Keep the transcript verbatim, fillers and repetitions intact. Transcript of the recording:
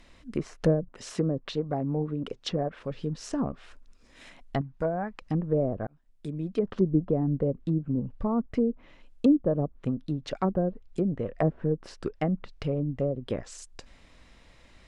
disturbed the symmetry by moving a chair for himself, and Berg and Vera immediately began their evening party, interrupting each other in their efforts to entertain their guest.